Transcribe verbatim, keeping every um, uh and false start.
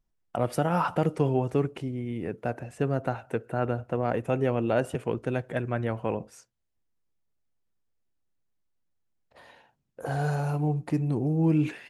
انا بصراحه حضرته هو تركي، انت هتحسبها تحت بتاع ده تبع ايطاليا ولا اسيا، فقلت لك المانيا وخلاص. آه ممكن نقول